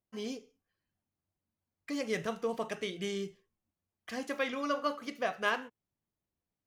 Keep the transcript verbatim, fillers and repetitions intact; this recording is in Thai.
นี้ก็ยังเห็นทำตัวปกติดีใครจะไปรู้แล้วก็คิดแบบนั้น